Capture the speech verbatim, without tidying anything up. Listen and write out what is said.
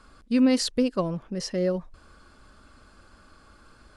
You may speak on, Miss Hale.